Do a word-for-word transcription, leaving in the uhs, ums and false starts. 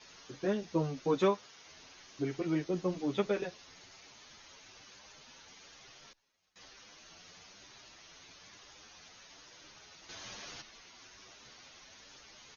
सकते, तुम पूछो। बिल्कुल बिल्कुल, तुम पूछो पहले।